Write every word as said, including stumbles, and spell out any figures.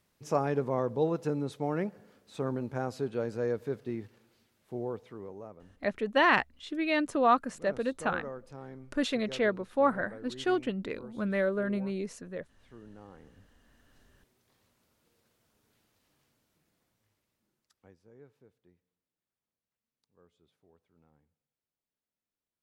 Side of our bulletin this morning, sermon passage Isaiah fifty-four through eleven. After that, she began to walk a step at a time, pushing a chair before her, as children do when they are learning the use of their through nine. Isaiah fifty, verses four through nine.